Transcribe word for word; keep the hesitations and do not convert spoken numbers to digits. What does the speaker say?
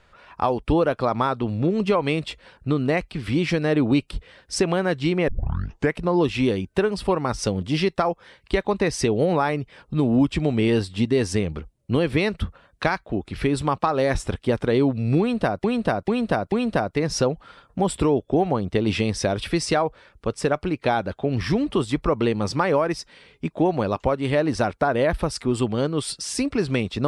Autor aclamado mundialmente no N E C Visionary Week, semana de tecnologia e transformação digital que aconteceu online no último mês de dezembro. No evento, Caco, que fez uma palestra que atraiu muita, muita, muita, muita atenção, mostrou como a inteligência artificial pode ser aplicada a conjuntos de problemas maiores e como ela pode realizar tarefas que os humanos simplesmente não